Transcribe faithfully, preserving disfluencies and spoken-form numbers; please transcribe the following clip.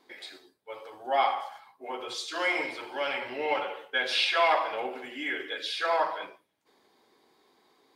but the rock or the streams of running water that sharpen over the years, that sharpen